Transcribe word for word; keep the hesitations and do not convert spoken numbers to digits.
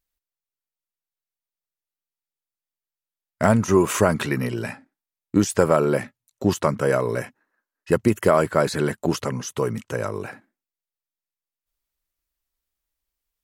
Andrew Franklinille, ystävälle, kustantajalle ja pitkäaikaiselle kustannustoimittajalle.